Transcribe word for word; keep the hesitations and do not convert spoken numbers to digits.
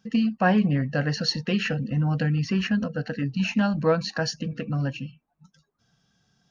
He pioneered the resuscitation and modernization of the traditional bronze casting technology.